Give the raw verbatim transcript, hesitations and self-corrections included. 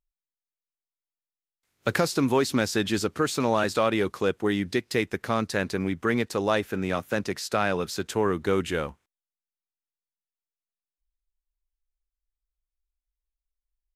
A custom voice message is a personalized audio clip where you dictate the content and we bring it to life in the authentic style of Satoru Gojo.